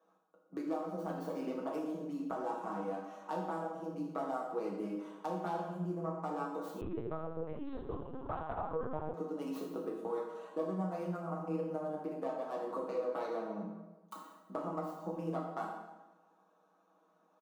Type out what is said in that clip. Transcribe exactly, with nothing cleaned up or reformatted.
biglang sasabi sa ilim na ay hindi pala kaya, ay parang hindi pala pwede, ay parang hindi naman pala posible. Ko ito naisip to before. Lalo na ngayon ang hirap naman ang pinagdadaanan ko, pero parang baka mas humirap pa